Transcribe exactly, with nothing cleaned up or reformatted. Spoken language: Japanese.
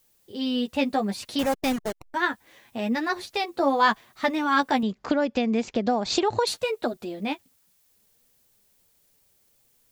テントウムシ、黄色テントウが、えー、七星テントウは羽は赤に黒い点ですけど、白星テントウっていうね、